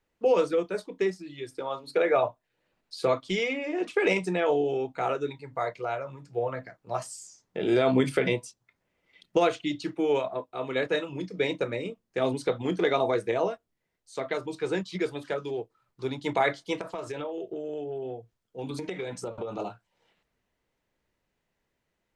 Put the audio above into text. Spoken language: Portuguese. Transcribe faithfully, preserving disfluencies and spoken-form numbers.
Boas, eu até escutei esses dias, tem umas músicas legais. Só que é diferente, né? O cara do Linkin Park lá era muito bom, né, cara? Nossa, ele é muito diferente. Lógico que, tipo, a, a mulher tá indo muito bem também. Tem umas músicas muito legais na voz dela. Só que as músicas antigas, mas que era do, do Linkin Park, quem tá fazendo é o, o, um dos integrantes da banda lá.